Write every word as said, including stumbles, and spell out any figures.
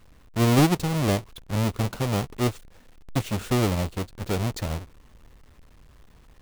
We'll leave it unlocked and you can come up if, if you feel like it, at any time.